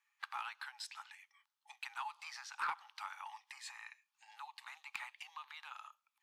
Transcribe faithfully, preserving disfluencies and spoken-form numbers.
wahre Künstlerleben. Und genau dieses Abenteuer und diese Notwendigkeit, immer wieder